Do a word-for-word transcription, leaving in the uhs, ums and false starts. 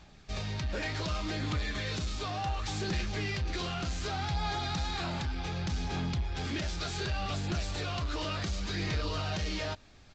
Рекламных вывесок слепит глаза. Вместо слез на стеклах стыла я.